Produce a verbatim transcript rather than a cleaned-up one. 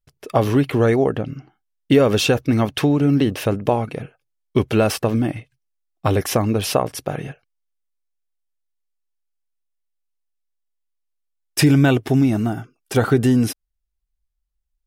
av Rick Riordan i översättning av Torun Lidfeld Bager, uppläst av mig, Alexander Salzberger. Till Melpomene, tragedins